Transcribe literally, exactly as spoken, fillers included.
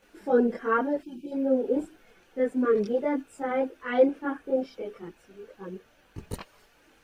von Kabelverbindungen ist, dass man jederzeit einfach den Stecker ziehen kann.